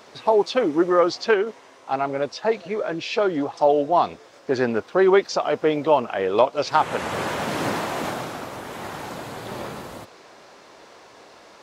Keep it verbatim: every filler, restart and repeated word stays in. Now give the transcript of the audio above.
It's hole two, Ruby Rose two, and I'm going to take you and show you hole one, because in the three weeks that I've been gone, a lot has happened.